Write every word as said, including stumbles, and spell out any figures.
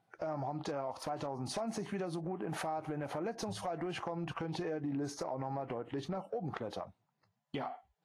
Ähm, kommt er auch zwanzig zwanzig wieder so gut in Fahrt. Wenn er verletzungsfrei durchkommt, könnte er die Liste auch nochmal deutlich nach oben klettern. Ja,